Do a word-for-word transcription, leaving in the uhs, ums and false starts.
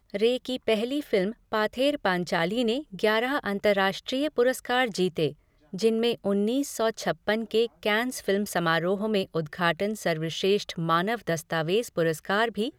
रे की पहली फिल्म पाथेर पांचाली ने ग्यारह अंतर्राष्ट्रीय पुरस्कार जीते, जिनमें उन्नीस सौ छप्पन के कैन्स फिल्म समारोह में उद्घाटन सर्वश्रेष्ठ मानव दस्तावेज़ पुरस्कार भी